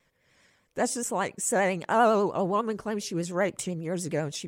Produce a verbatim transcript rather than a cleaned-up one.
That's just like saying, oh, a woman claims she was raped ten years ago and she